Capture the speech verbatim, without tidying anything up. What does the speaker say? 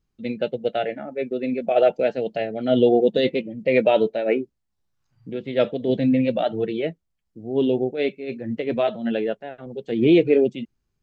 दिन का तो बता रहे ना अब, एक दो दिन के बाद आपको ऐसा होता है, वरना लोगों को तो एक एक घंटे के बाद होता है भाई। जो चीज आपको दो तीन दिन के बाद हो रही है, वो लोगों को एक एक घंटे के बाद होने लग जाता है, उनको चाहिए ही है फिर वो चीज।